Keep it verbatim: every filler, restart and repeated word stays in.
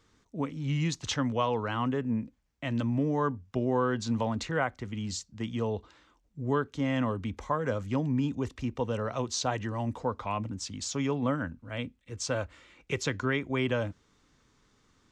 When you use the term well-rounded, and, and the more boards and volunteer activities that you'll work in or be part of, you'll meet with people that are outside your own core competencies. So you'll learn, right? It's a, it's a great way to